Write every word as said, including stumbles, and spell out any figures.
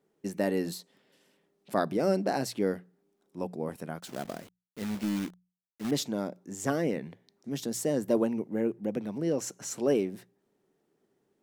is that is far beyond, but ask your local Orthodox rabbi. In the in Mishnah Zion, the Mishnah says that when Re- Rebbe Gamliel's slave